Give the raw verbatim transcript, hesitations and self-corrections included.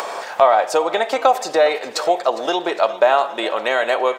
All right, so we're going to kick off today and talk a little bit about the Onera network.